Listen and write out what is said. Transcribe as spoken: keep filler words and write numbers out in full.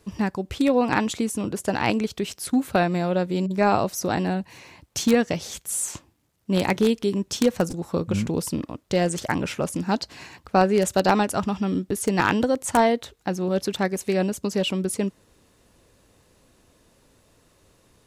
einer Gruppierung anschließen und ist dann eigentlich durch Zufall mehr oder weniger auf so eine Tierrechts, nee, A G gegen Tierversuche gestoßen, mhm. der sich angeschlossen hat. Quasi, das war damals auch noch ein bisschen eine andere Zeit. Also heutzutage ist Veganismus ja schon ein bisschen